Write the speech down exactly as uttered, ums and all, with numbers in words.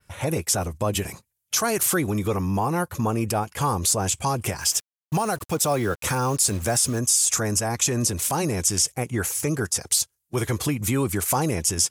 headaches out of budgeting. Try it free when you go to monarchmoney.com slash podcast. Monarch puts all your accounts, investments, transactions, and finances at your fingertips. With a complete view of your finances,